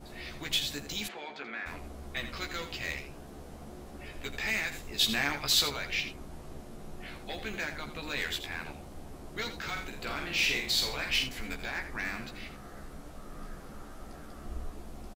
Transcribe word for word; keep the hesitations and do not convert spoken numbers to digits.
which is the default amount, and click OK. The path is now a selection. Open back up the Layers panel. We'll cut the diamond-shaped selection from the background